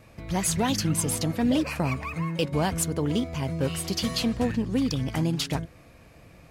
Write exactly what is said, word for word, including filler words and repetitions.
Plus writing system from Leapfrog. It works with all LeapPad books to teach important reading and instruct.